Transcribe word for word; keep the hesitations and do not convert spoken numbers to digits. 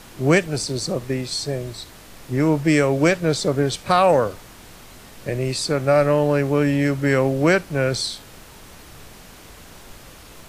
witnesses of these things. You will be a witness of his power. And he said, not only will you be a witness